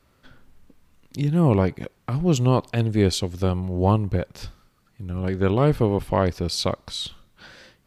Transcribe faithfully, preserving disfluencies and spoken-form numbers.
you know, like, I was not envious of them one bit. You know, like, the life of a fighter sucks.